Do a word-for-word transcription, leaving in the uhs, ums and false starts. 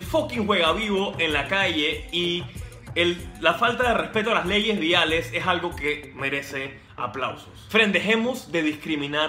fucking juega vivo en la calle y el, la falta de respeto a las leyes viales es algo que merece aplausos. Frendejemos de discriminar